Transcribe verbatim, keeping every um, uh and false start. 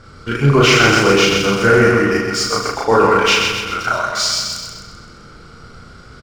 The English translation of variant readings of the Quarto edition in italics.